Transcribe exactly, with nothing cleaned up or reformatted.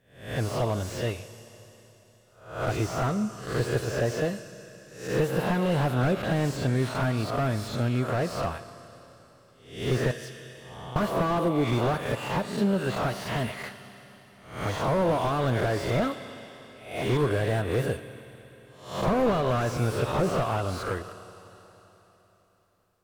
in the Solomon Sea. But his son, Christopher Sese, says the family have no plans to move Tony's bones to a new gravesite. He says, "My father will be like the captain of the Titanic. When Torowa Island goes down, he will go down with it." Torowa lies in the Toposa Islands group,